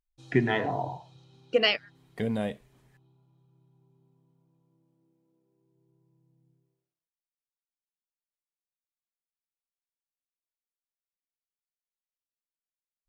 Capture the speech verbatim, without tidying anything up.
Good night, all. Good night. Good night.